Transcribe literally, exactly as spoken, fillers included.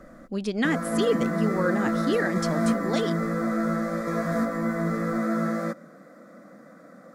We did not see that you were not here until too late.